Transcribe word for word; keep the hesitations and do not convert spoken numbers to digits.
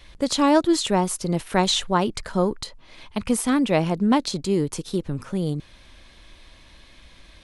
The child was dressed in a fresh white coat, and Cassandra had much ado to keep him clean.